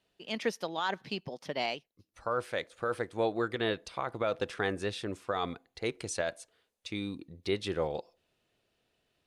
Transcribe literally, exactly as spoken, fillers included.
interest a lot of people today. Perfect. Perfect. Well, we're going to talk about the transition from tape cassettes to digital.